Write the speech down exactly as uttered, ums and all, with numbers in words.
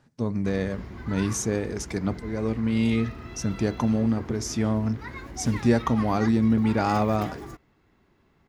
donde me dice es que no podía dormir, sentía como una presión, sentía como alguien me miraba